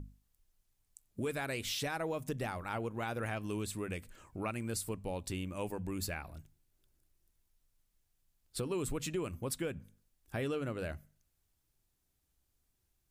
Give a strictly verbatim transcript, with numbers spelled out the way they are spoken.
Without a shadow of the doubt, I would rather have Louis Riddick running this football team over Bruce Allen. So, Louis, what you doing? What's good? How you living over there?